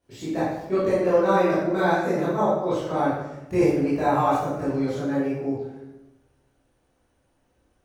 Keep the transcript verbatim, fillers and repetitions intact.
sitä, joten ne on aina, kun mä enhän mä ole koskaan tehnyt mitään haastattelua, jossa mä niinku